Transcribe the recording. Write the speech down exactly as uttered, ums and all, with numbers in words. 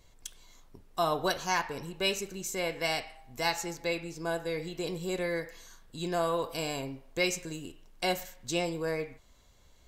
uh, what happened. He basically said that that's his baby's mother. He didn't hit her, you know, and basically F January.